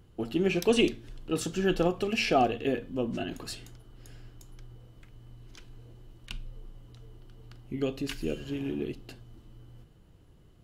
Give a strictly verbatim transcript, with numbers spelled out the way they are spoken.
Ulti invece così, l'ho semplicemente fatto flashare e va bene così. You got this here really late.